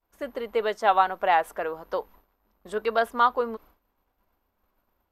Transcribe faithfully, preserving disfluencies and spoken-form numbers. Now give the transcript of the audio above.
સુરક્ષિત રીતે બચાવવાનો પ્રયાસ કર્યો હતો. જો કે બસમાં કોઈ